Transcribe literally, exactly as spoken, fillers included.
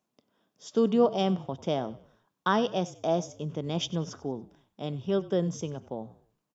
Studio M Hotel I S S International School and Hilton Singapore